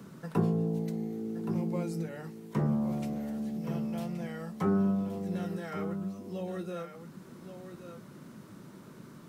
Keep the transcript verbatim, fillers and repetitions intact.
No buzz there. No buzz there. None, none there. None there. I would lower the.